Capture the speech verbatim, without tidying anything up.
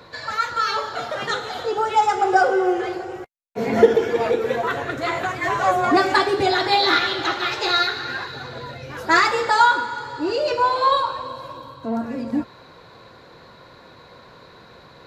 Maaf, maaf. Ibunya yang mendahului. Yang tadi bela-belain kakaknya. Tadi toh, ibu.